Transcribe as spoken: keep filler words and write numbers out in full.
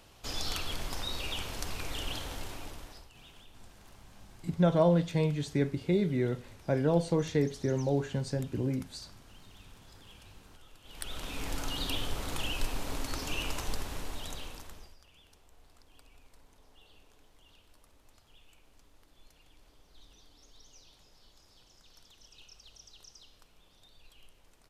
It not only changes their behavior, but it also shapes their emotions and beliefs.